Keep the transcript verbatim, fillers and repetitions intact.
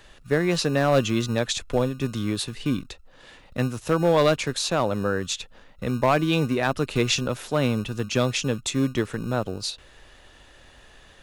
Various analogies next pointed to the use of heat, and the thermoelectric cell emerged, embodying the application of flame to the junction of two different metals.